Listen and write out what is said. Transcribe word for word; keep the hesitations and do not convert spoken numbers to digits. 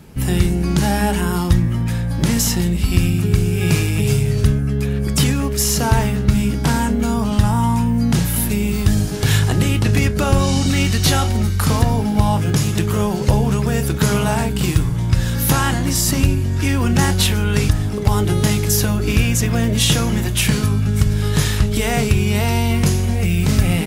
Thing that I'm missing here, with you beside me, I no longer fear. I need to be bold, need to jump in the cold water, need to grow older with a girl like you. Finally see you are naturally the one to make it so easy when you show me the truth. Yeah, yeah.